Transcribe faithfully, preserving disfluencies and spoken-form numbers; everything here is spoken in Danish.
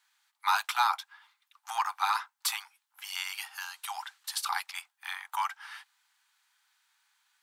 meget klart, hvor der var ting, vi ikke havde gjort tilstrækkeligt øh, godt.